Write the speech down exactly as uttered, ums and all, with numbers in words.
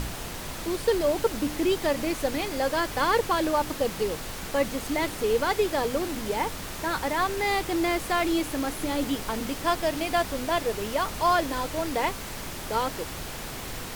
तुस लोक बिक्करी करदे समें लगातार फालो अप करदे ओ, पर जिसलै सेवा दी गल्ल होंदी ऐ तां अरामै कन्नै साढ़ियें समस्याएं गी अनदिक्खा करने दा तुं'दा रवैया हौलनाक होंदा ऐ। गाह्क